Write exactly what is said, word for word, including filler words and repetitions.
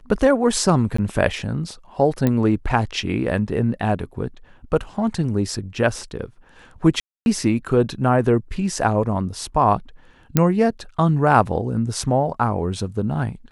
But there were some confessions, haltingly patchy and inadequate, but hauntingly suggestive, which Cece could neither piece out on the spot, nor yet unravel in the small hours of the night.